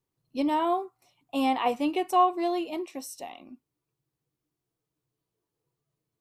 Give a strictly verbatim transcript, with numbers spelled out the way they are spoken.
you know? And I think it's all really interesting.